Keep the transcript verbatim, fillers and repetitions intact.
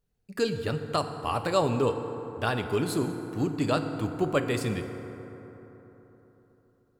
Cycle ఎంత పాతగా ఉందో, దాని గొలుసు పూర్తిగా తుప్పు పట్టేసింది.